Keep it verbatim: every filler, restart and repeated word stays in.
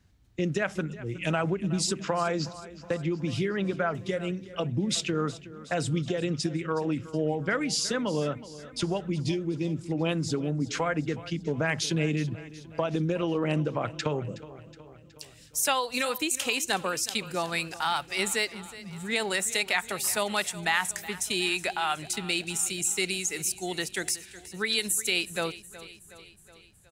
indefinitely. And I wouldn't be surprised that you'll be hearing about getting a booster as we get into the early fall, very similar to what we do with influenza when we try to get people vaccinated by the middle or end of October. So, you know, if these case numbers keep going up, is it realistic after so much mask fatigue um, to maybe see cities and school districts reinstate those